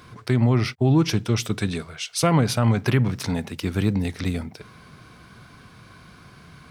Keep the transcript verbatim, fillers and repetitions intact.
ты можешь улучшить то, что ты делаешь. Самые-самые требовательные такие вредные клиенты.